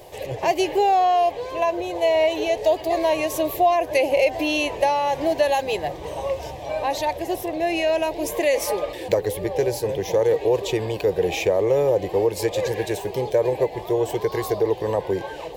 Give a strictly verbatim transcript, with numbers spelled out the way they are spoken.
Adică la mine e tot una, eu sunt foarte happy, dar nu de la mine. Așa că soțul meu e ăla cu stresul. Dacă subiectele sunt ușoare, orice mică greșeală, adică ori zece cincisprezece sfârtimi, te aruncă cu două sute trei sute de locuri înapoi.